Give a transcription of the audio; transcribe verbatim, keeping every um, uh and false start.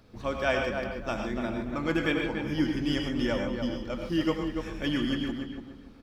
เข้าใจแต่หลังจากนั้นมันก็จะเป็นผมที่อยู่ที่นี่คนเดียวแล้วพี่ก็ไปอยู่ญี่ปุ่น